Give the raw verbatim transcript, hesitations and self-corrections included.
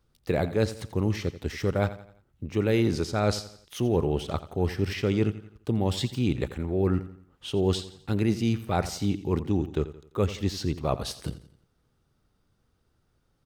ترٛےٚ اگست کُنوُہ شیٚتھ تہٕ شُراہ جُلایی زٕ ساس ژور اوس اکھ کٲشُر شٲعر تہٕ موسیقی لیکھن وول سُہ اوس انگریزی فارسی اردو تہٕ کٲشرِس سۭتۍ وابستہٕ